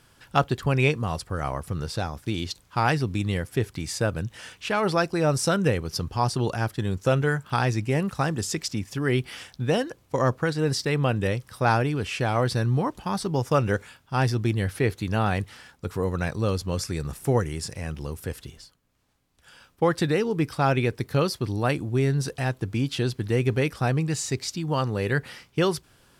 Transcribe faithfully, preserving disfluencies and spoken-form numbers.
up to twenty-eight miles per hour from the southeast. Highs will be near fifty-seven. Showers likely on Sunday with some possible afternoon thunder. Highs again climb to sixty-three. Then for our President's Day Monday, cloudy with showers and more possible thunder. Highs will be near fifty-nine. Look for overnight lows mostly in the forties and low fifties. For today, will be cloudy at the coast with light winds at the beaches. Bodega Bay climbing to sixty-one later. Hills